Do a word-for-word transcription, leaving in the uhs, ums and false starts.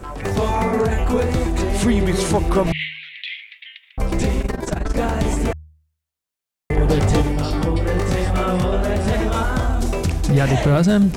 Freebies vorkommen. Ja, die Börse,